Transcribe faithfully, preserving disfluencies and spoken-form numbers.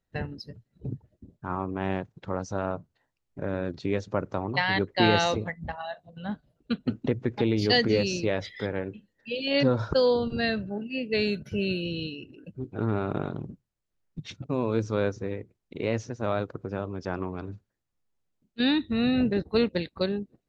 है मुझे। हाँ, मैं थोड़ा सा जीएस पढ़ता हूँ ना, ज्ञान का यूपीएससी। भंडार बोलना। टिपिकली अच्छा जी, यूपीएससी एस्पिरेंट। ये तो तो मैं भूल ही गई थी। अ, तो इस वजह से ये ऐसे सवाल का तो जवाब मैं जानूंगा ना। हम्म हम्म, बिल्कुल बिल्कुल।